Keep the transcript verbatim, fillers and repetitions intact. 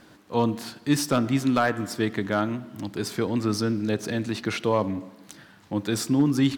und ist dann diesen Leidensweg gegangen und ist für unsere Sünden letztendlich gestorben und ist nun sich